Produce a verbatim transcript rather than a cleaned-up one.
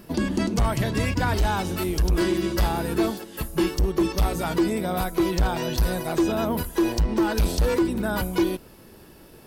Gosta de cachaça, de rolê, de paredão, de culto com as amigas, vaquejada, ostentação. Mas eu sei que não vê.